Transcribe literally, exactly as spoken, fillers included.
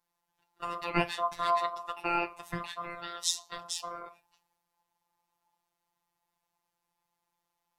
Non-directional motion to the curve, the friction mass, and so